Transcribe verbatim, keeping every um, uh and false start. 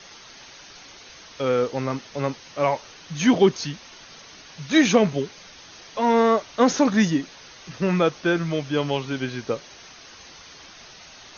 Euh, on a, on a, alors, du rôti, du jambon, un, un sanglier. On a tellement bien mangé, Vegeta.